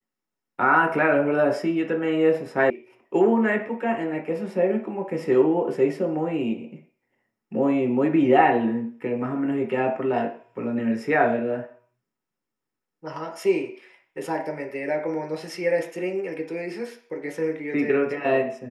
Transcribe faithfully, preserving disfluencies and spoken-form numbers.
Ah, claro, es verdad, sí, yo también he ido a esos cyber. Hubo una época en la que esos cyber como que se hubo, se hizo muy, muy, muy viral, que más o menos que queda por la, por la universidad, ¿verdad? Ajá, sí, exactamente. Era como, no sé si era String el que tú dices, porque ese es el que yo Sí, te creo que era mencionaba. ese.